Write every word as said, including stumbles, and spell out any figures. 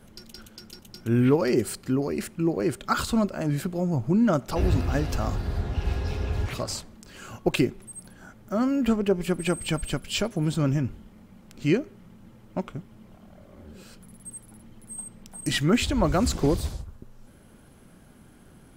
Läuft, läuft, läuft. achthunderteins, wie viel brauchen wir? hunderttausend, Alter. Krass. Okay. Ähm, wo müssen wir denn hin? Hier? Okay. Ich möchte mal ganz kurz...